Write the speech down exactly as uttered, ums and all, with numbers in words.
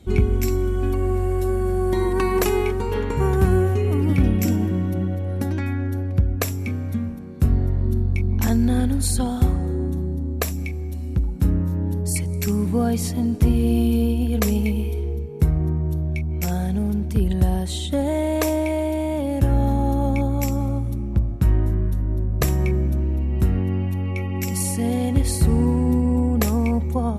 Anna, non so se tu vuoi sentirmi, ma non ti lascerò. E se nessuno può